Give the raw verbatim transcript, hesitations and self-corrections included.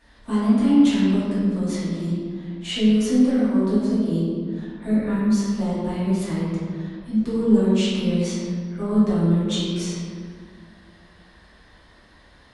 Valentine trembled convulsively. She loosened her hold of the gate, her arms fell by her side, and two large tears rolled down her cheeks.